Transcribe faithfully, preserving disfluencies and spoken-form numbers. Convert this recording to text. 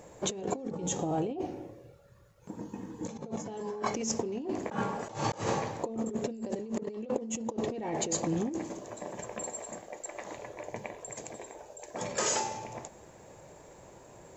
వరకు ఉడికించుకోవాలి. ఒకసారి మూత తీసుకుని కూర ఉడుకుతుంది కదండి, ఇప్పుడు దీనిలో కొంచెం కొత్తిమీర యాడ్ చేసుకున్నాం.